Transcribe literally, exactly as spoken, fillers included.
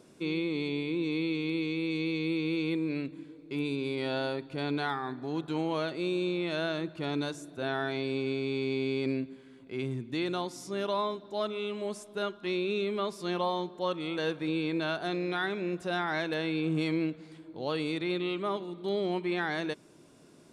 إياك نعبد وإياك نستعين اهدنا الصراط المستقيم صراط الذين أنعمت عليهم غير المغضوب عليهم